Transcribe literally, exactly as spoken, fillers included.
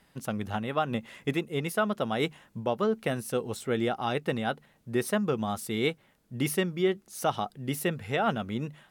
සංවිධානය වන්නේ. ඉතින් ඒ නිසාම තමයි බබල් කැන්සර් ඔස්ට්‍රේලියා ආයතනයත් දෙසැම්බර් මාසයේ ඩිසෙම්බියර් සහ ඩිසෙම්බර් නමින්